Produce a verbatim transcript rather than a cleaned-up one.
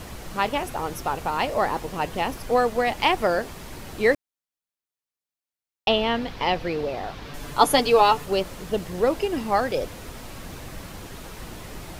podcast on Spotify or Apple Podcasts or wherever you're. Am everywhere. I'll send you off with The Brokenhearted.